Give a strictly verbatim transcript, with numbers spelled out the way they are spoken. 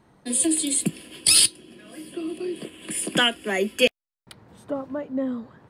Start right there. Start right now.